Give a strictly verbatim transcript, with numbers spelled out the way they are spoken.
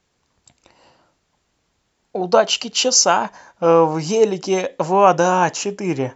у тачки часа в гелике влада а четыре